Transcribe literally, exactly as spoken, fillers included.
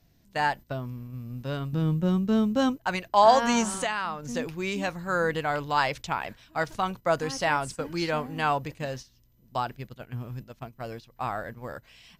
that boom, boom, boom, boom, boom, boom. I mean, all oh, these sounds that we have heard in our lifetime are Funk Brothers oh, sounds, but we don't know because a lot of people don't know who the Funk Brothers are and were.